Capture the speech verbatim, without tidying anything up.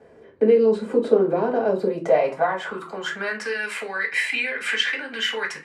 De Nederlandse Voedsel- en Warenautoriteit waarschuwt consumenten voor vier verschillende soorten